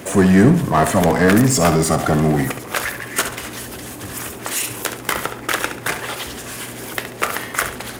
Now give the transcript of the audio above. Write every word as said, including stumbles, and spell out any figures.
for you, my fellow Aries, uh, this upcoming week.